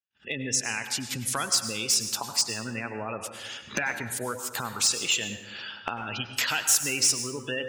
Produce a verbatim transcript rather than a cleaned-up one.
in this act, he confronts Mace and talks to him, and they have a lot of back and forth conversation. Uh, he cuts Mace a little bit